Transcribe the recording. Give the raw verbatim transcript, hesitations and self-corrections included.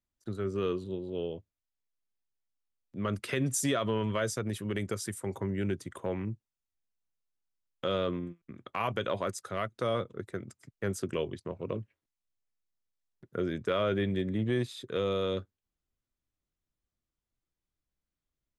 Beziehungsweise so, so, man kennt sie, aber man weiß halt nicht unbedingt, dass sie von Community kommen. Ähm, Abed auch als Charakter, kenn, kennst du, glaube ich, noch, oder? Also da, den, den liebe ich. Äh,